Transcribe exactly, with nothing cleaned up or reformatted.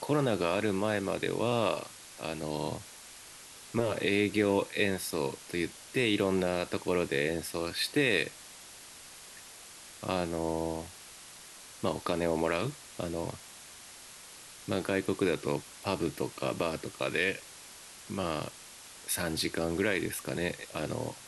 コロナがある前までは、あの、まあ営業演奏といっていろんなところで演奏して、あの、まあお金をもらう。あの、まあ外国だとパブとかバーとかで、まあさんじかんぐらいですかね。あの、